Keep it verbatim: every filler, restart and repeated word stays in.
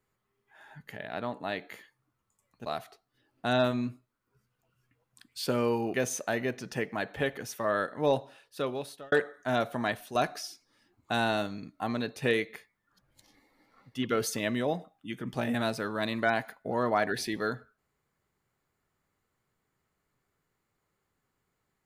Okay, I don't like the left. Um, so I guess I get to take my pick as far. Well, so we'll start uh, for my flex. Um, I'm going to take Deebo Samuel. You can play him as a running back or a wide receiver.